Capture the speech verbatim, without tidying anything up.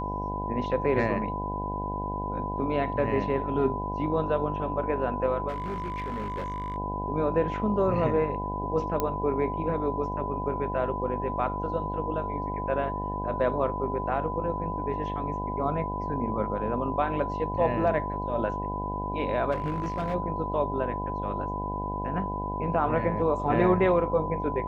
জিনিসটা তো হ্যাঁ, এরকমই। আ তুমি একটা হ্যাঁ, দেশের হলো জীবনযাপন সম্পর্কে জানতে পারবা মিউজিক শুনেই জাস্ট। তুমি ওদের হ্যাঁ, সুন্দরভাবে উপস্থাপন করবে, কিভাবে উপস্থাপন করবে তার উপরে যে বাদ্যযন্ত্রগুলা মিউজিকে তারা আ ব্যবহার করবে তার উপরেও কিন্তু দেশের সংস্কৃতি অনেক কিছু নির্ভর করে। যেমন বাংলাদেশে হ্যাঁ, তবলার একটা চল আছে। এ আবার হিন্দি সঙ্গেও কিন্তু তবলার একটা চল আছে। তাই না? কিন্তু আমরা হ্যাঁ, কিন্তু হ্যাঁ। হলিউডে ওরকম কিন্তু দেখ